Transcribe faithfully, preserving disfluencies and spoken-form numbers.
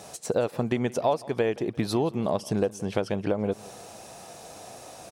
von dem jetzt ausgewählte Episoden aus den letzten, ich weiß gar nicht, wie lange das